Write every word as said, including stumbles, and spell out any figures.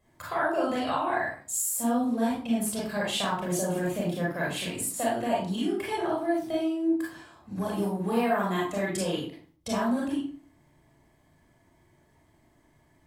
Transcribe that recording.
Cargo they are. So let Instacart shoppers overthink your groceries so that you can overthink what you'll wear on that third date. Download the